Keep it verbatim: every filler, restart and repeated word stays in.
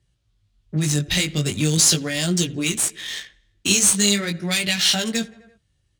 with the people that you're surrounded with, is there a greater hunger